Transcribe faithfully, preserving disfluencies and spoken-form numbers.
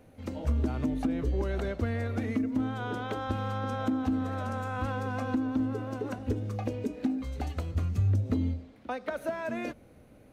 Ya no se puede pedir más. Hay que hacer